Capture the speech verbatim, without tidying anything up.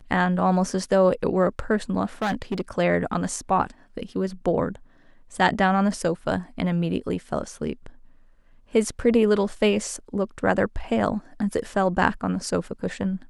and almost as though it were a personal affront, he declared on the spot that he was bored, sat down on the sofa, and immediately fell asleep. His pretty little face looked rather pale as it fell back on the sofa cushion,